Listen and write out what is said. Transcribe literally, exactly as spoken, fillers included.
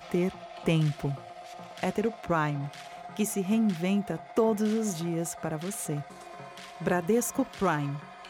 ter tempo. Hétero Prime, que se reinventa todos os dias para você. Bradesco Prime.